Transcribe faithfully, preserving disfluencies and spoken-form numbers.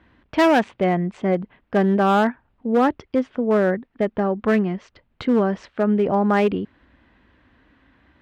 Tell us then, said Gundhar, what is the word that thou bringest to us from the Almighty?